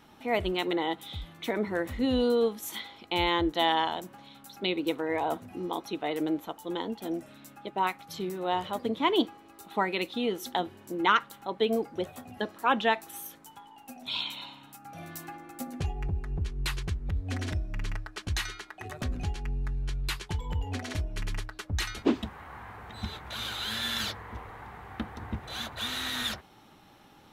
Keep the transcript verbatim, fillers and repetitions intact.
Here I think I'm gonna trim her hooves and uh, just maybe give her a multivitamin supplement and get back to uh, helping Kenny before I get accused of not helping with the projects.